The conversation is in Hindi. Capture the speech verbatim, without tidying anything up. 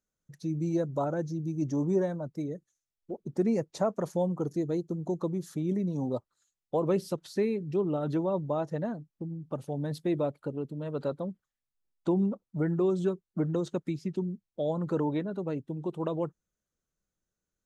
जीबी या बारह जीबी की जो भी रैम आती है, वो इतनी अच्छा परफॉर्म करती है भाई, तुमको कभी फील ही नहीं होगा। और भाई सबसे जो लाजवाब बात है ना, तुम परफॉर्मेंस पे ही बात कर रहे हो, तो मैं बताता हूँ। तुम विंडोज जो विंडोज का पीसी तुम ऑन करोगे ना, तो भाई तुमको थोड़ा बहुत